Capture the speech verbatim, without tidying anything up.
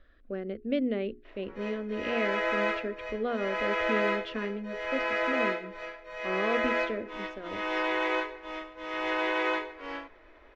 when at midnight, faintly on the air from the church below, there came the chiming of Christmas morning, all bestirred themselves.